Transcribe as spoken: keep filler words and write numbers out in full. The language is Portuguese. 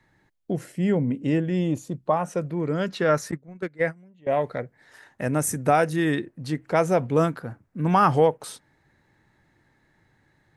O filme, ele se passa durante a Segunda Guerra Mundial, cara. É na cidade de Casablanca, no Marrocos.